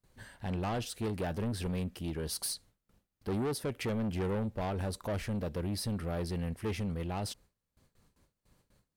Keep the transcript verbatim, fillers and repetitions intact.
and large-scale gatherings remain key risks. The U S Fed Chairman Jerome Powell has cautioned that the recent rise in inflation may last